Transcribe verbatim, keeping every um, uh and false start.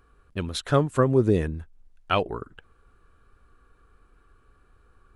It must come from within outward.